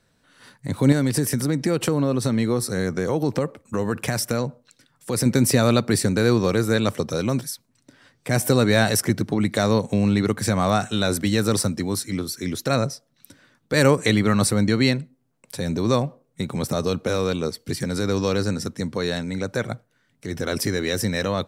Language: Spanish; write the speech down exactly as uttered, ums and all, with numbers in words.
En junio de mil seiscientos veintiocho, uno de los amigos eh, de Oglethorpe, Robert Castell, fue sentenciado a la prisión de deudores de la flota de Londres. Castell había escrito y publicado un libro que se llamaba Las villas de los antiguos ilustradas, pero el libro no se vendió bien, se endeudó, y como estaba todo el pedo de las prisiones de deudores en ese tiempo allá en Inglaterra, que literal si debías dinero a